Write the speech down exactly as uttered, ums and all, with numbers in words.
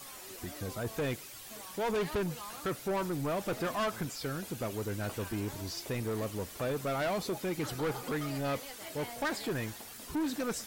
because I think, well, they've been performing well, but there are concerns about whether or not they'll be able to sustain their level of play. But I also think it's worth bringing up, well, questioning who's going to